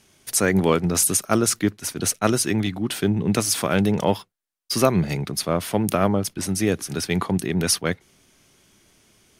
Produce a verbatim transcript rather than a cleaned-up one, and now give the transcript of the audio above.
zeigen wollten, dass das alles gibt, dass wir das alles irgendwie gut finden und dass es vor allen Dingen auch zusammenhängt. Und zwar vom damals bis ins Jetzt. Und deswegen kommt eben der Swag.